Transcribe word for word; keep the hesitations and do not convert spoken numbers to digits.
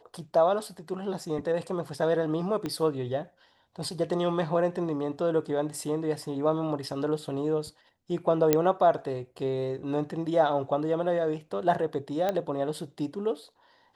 quitaba los subtítulos la siguiente vez que me fuese a ver el mismo episodio ya. Entonces ya tenía un mejor entendimiento de lo que iban diciendo y así iba memorizando los sonidos. Y cuando había una parte que no entendía, aun cuando ya me lo había visto, la repetía, le ponía los subtítulos